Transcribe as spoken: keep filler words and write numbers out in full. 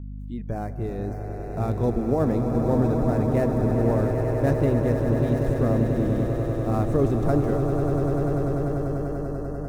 Feedback is uh, global warming. The warmer the planet gets, the more methane gets released from the uh, frozen tundra.